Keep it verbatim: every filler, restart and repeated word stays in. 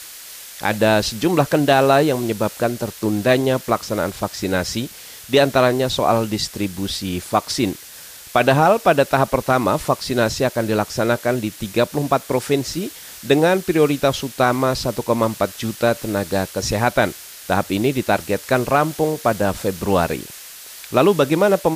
Ada sejumlah kendala yang menyebabkan tertundanya pelaksanaan vaksinasi, diantaranya soal distribusi vaksin. Padahal pada tahap pertama vaksinasi akan dilaksanakan di tiga puluh empat provinsi dengan prioritas utama satu koma empat juta tenaga kesehatan. Tahap ini ditargetkan rampung pada Februari. Lalu bagaimana pem